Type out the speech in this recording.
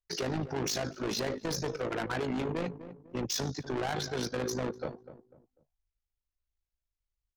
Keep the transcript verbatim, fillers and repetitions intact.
que han impulsat projectes de programari lliure i en són titulars dels drets d'autor.